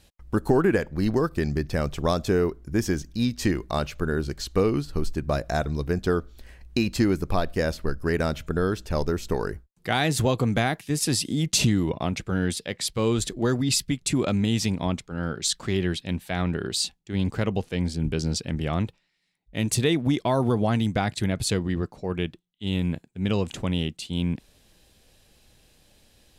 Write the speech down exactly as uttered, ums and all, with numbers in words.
Recorded at WeWork in Midtown Toronto, this is E two Entrepreneurs Exposed, hosted by Adam Leventer. E two is the podcast where great entrepreneurs tell their story. Guys, welcome back. This is E two Entrepreneurs Exposed, where we speak to amazing entrepreneurs, creators, and founders doing incredible things in business and beyond. And today we are rewinding back to an episode we recorded in the middle of twenty eighteen.